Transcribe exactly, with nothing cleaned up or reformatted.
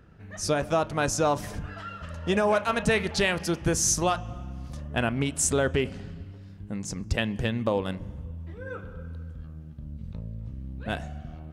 So I thought to myself, you know what, I'm gonna take a chance with this slut. And a meat Slurpee and some ten pin bowling. Uh,